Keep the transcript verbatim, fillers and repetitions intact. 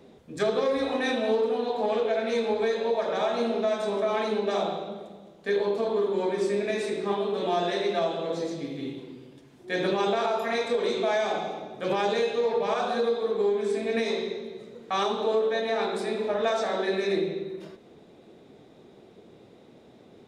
ਜਦੋਂ ਵੀ ਉਹਨੇ ਮੌਤ ਨੂੰ ਮਖੌਲ ਕਰਨੀ ਹੋਵੇ, ਉਹ ਵੱਡਾ ਨਹੀਂ ਹੁੰਦਾ, ਛੋਟਾ ਨਹੀਂ ਹੁੰਦਾ। ਤੇ ਉੱਥੋਂ ਗੁਰੂ ਗੋਬਿੰਦ ਸਿੰਘ ਨੇ ਸਿੱਖਾਂ ਨੂੰ ਦਮਾਲੇ ਦੀ ਦਾਤ ਬਖਸ਼ਿਸ਼ ਕੀਤੀ ਤੇ ਦਮਾਲਾ ਆਪਣੇ ਝੋਲੀ ਪਾਇਆ। ਦਮਾਲੇ ਤੋਂ ਬਾਅਦ ਜਦੋਂ ਗੁਰੂ ਗੋਬਿੰਦ ਸਿੰਘ ਨੇ ਆਮ ਤੌਰ ਤੇ ਨਿਹੰਗ ਸਿੰਘ ਫਰਲਾ ਛੱਡ ਲੈਂਦੇ ਨੇ,